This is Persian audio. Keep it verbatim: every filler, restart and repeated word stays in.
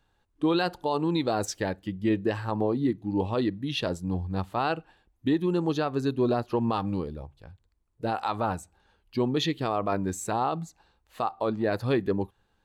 دولت قانونی وضع کرد که گردهمایی گروه‌های بیش از نه نفر بدون مجوز دولت را ممنوع اعلام کرد. در عوض جنبش کمربند سبز فعالیت‌های دموکراسی